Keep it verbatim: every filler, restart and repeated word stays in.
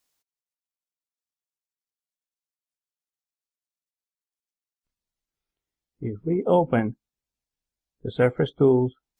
If we open the Surface Tools